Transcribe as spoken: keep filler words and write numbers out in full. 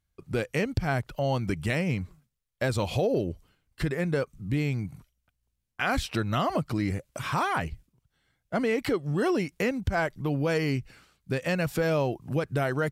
the impact on the game as a whole could end up being astronomically high. I mean, it could really impact the way the N F L, what direction